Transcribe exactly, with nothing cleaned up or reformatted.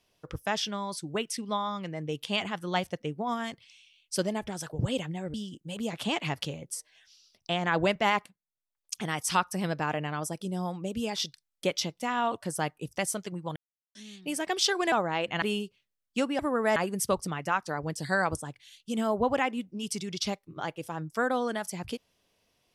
professionals who wait too long and then they can't have the life that they want. So then after I was like, well, wait, I've never be, maybe I can't have kids. And I went back and I talked to him about it. And I was like, you know, maybe I should get checked out. Cause like, if that's something we want to, mm. and he's like, I'm sure when it's all right. And I'll be, you'll be over ready. I even spoke to my doctor. I went to her. I was like, you know, what would I do, need to do to check, like if I'm fertile enough to have kids?